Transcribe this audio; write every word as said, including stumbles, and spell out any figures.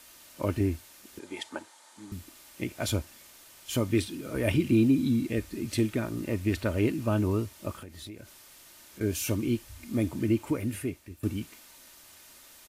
Og det vidste man. Mm. Ikke? Altså, så hvis, og jeg er helt enig i, at i tilgangen, at hvis der reelt var noget at kritisere, øh, som ikke, man, man ikke kunne anfægte, fordi